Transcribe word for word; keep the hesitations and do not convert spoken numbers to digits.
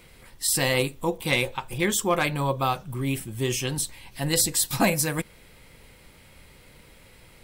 say, okay, here's what I know about grief visions, and this explains everything.